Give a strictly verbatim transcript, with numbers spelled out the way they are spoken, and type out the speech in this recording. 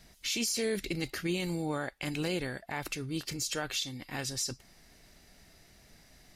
She served in the Korean War and later after Reconstruction as a support.